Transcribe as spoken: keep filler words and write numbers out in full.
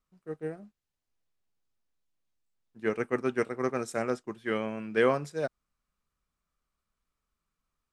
creo que era. Yo recuerdo yo recuerdo cuando estaba en la excursión de once